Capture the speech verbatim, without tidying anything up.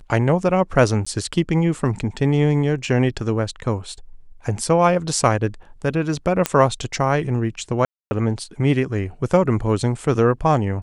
I know that our presence is keeping you from continuing your journey to the west coast, and so I have decided that it is better for us to try and reach the White Settlements immediately without imposing further upon you.